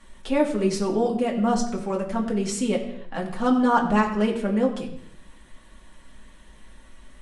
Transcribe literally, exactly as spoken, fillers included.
Carefully, so it won't get mussed before the company see it, and come not back late for milking.